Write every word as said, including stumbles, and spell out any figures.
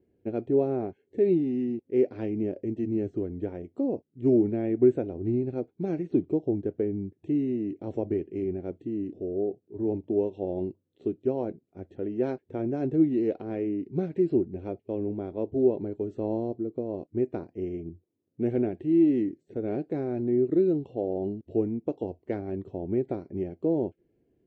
นะครับที่ว่าเทคโนโลยี เอ ไอ เนี่ยเอนจิเนียร์ส่วนใหญ่ก็อยู่ในบริษัทเหล่านี้นะครับมากที่สุดก็คงจะเป็นที่ Alphabet เองนะครับที่โหรวมตัวของสุดยอดอัจฉริยะทางด้านเทคโนโลยี เอ ไอ มากที่สุดนะครับรองลงมาก็พวก Microsoft แล้วก็ Meta เองในขณะที่สถานการณ์ในเรื่องของผลประกอบการของ Meta เนี่ยก็